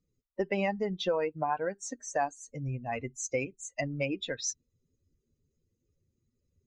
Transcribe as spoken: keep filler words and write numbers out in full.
The band enjoyed moderate success in the United States and major